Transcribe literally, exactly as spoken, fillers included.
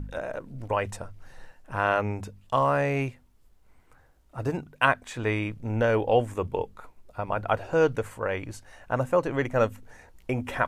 uh, writer, and I I didn't actually know of the book. Um, I'd, I'd heard the phrase, and I felt it really kind of encapsulated